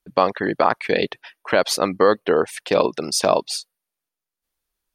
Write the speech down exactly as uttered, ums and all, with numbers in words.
the bunker evacuate, Krebs and Bergdorf kill themselves.